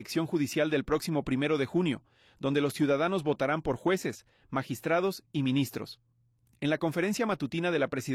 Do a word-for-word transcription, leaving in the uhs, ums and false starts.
elección judicial del próximo primero de junio, donde los ciudadanos votarán por jueces, magistrados y ministros. En la conferencia matutina de la presidencia